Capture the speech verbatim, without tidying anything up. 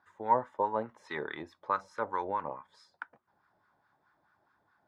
Four full-length series plus several one-offs.